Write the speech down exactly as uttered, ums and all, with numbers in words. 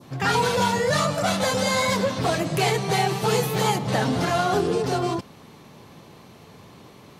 Cauno loco tener, ¿por qué te fuiste tan pronto?